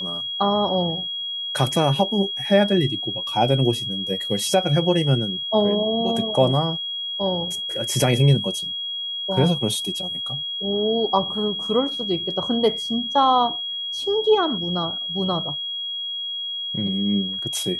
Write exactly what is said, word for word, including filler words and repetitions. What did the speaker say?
아, 어, 각자 하고 해야 될 일이 있고 막 가야 되는 곳이 있는데 그걸 시작을 해버리면은 그게 뭐 어, 늦거나 어, 지장이 생기는 거지. 와, 그래서 그럴 수도 있지 않을까? 오, 아, 그, 그럴 수도 있겠다. 근데 진짜 신기한 문화, 문화다. 음, 그치.